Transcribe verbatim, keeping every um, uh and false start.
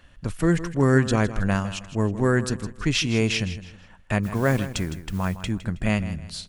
The first words I pronounced were words of appreciation and gratitude to my two companions.